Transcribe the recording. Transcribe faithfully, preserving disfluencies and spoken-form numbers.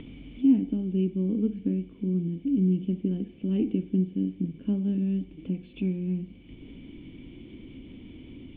Yeah, it's all labeled. It looks very cool, and, and you can see like slight differences in the colors, the textures.